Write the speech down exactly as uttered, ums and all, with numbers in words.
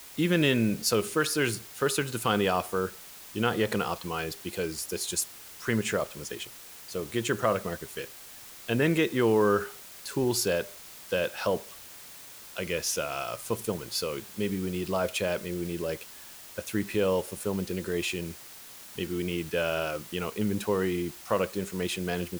even in, so first there's, first there's define the offer. You're not yet going to optimize because that's just premature optimization. So get your product market fit, and then get your tool set that help, I guess, uh, fulfillment. So maybe we need live chat. Maybe we need like a three P L fulfillment integration. Maybe we need, uh, you know, inventory, product information management